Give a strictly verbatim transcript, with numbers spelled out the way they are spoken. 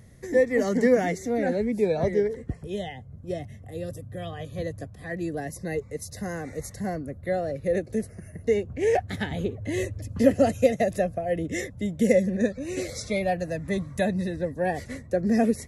No, dude, I'll do it. I swear. Let me do it. I'll do it. Yeah, yeah. Hey, yo, the girl I hit at the party last night. It's Tom. It's Tom. The girl I hit at the party. I, the girl I hit at the party began straight out of the big Dungeons of Rat. The mouse.